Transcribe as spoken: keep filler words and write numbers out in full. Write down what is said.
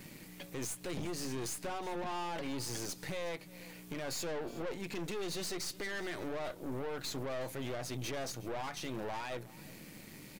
His th- he uses his thumb a lot. He uses his pick. You know, so what you can do is just experiment what works well for you. I suggest watching live